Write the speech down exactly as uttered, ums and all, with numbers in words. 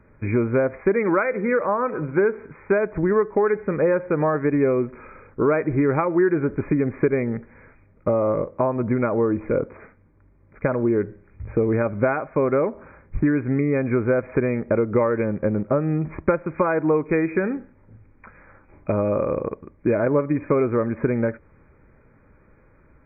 Joseph, sitting right here on this set. We recorded some A S M R videos right here. How weird is it to see him sitting uh, on the Do Not Worry set? It's kind of weird. So we have that photo. Here's me and Joseph sitting at a garden in an unspecified location. Uh, yeah, I love these photos where I'm just sitting next